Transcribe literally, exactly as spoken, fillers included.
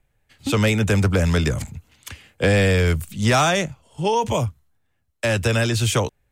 som er en af dem, der bliver anmeldt i aften. Øh, jeg håber, at den er lige så sjov